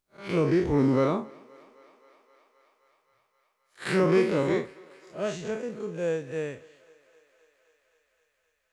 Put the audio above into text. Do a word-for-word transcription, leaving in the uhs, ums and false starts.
Crevé pour le nouvel an. Crevé, crevé. Ah, j'ai déjà fait une couple de... de...